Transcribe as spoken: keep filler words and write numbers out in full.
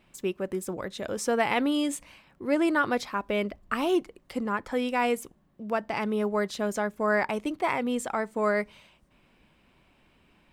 week with these award shows. So the Emmys, really not much happened. I could not tell you guys what the Emmy award shows are for. I think the Emmys are for